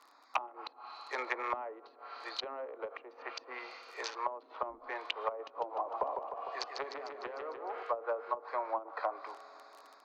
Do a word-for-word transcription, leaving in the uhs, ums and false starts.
And in the night, the general electricity is not something to write home about. It's very unbearable, but there's nothing one can do.